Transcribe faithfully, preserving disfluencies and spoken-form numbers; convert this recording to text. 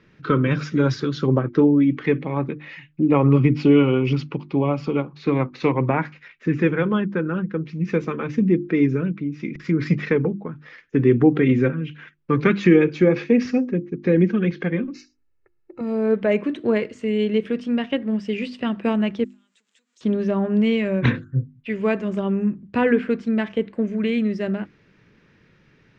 commerce là, sur, sur bateau, ils préparent de- leur nourriture euh, juste pour toi sur leur, sur leur, sur leur barque. C'est c'est vraiment étonnant, comme tu dis, ça semble assez dépaysant, puis c'est c'est aussi très beau, quoi. C'est des beaux paysages. Donc toi, tu as, tu as fait ça? T'as, t'as t'as aimé ton expérience? Euh, bah écoute, ouais, c'est les floating markets. Bon, on s'est juste fait un peu arnaquer par un tuk-tuk qui nous a emmenés, euh, tu vois, dans un, pas le floating market qu'on voulait. Il nous a, ma-